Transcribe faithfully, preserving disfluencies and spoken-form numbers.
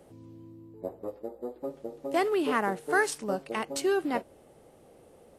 Then we had our first look at two of Neptune's